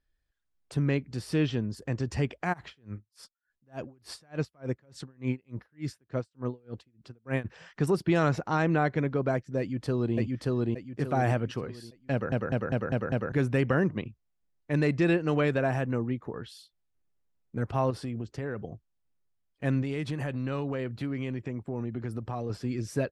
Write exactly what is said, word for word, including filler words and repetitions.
to make decisions and to take actions that would satisfy the customer need, increase the customer loyalty to the brand. Because let's be honest, I'm not going to go back to that utility, that utility, that utility if I have a choice, ever, ever, ever, ever, ever, ever, because they burned me. And they did it in a way that I had no recourse. Their policy was terrible. And the agent had no way of doing anything for me because the policy is set